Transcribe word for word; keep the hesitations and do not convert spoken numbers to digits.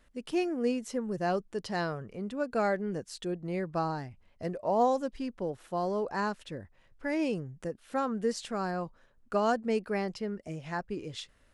The king leads him without the town into a garden that stood nearby, and all the people follow after, praying that from this trial God may grant him a happy issue.